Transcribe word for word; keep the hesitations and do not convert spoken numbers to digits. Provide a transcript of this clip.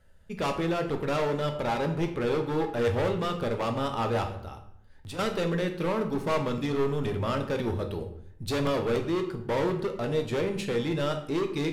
કાપેલા ટુકડાઓના પ્રારંભિક પ્રયોગો ઐહોલમાં કરવામાં આવ્યા હતા, જ્યાં તેમણે ત્રણ ગુફા મંદિરોનું નિર્માણ કર્યું હતું, જેમાં વૈદિક, બૌદ્ધ અને જૈન શૈલીના એક એક